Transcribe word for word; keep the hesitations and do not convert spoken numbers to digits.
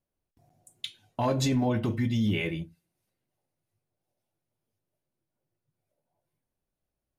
Oggi molto più di ieri.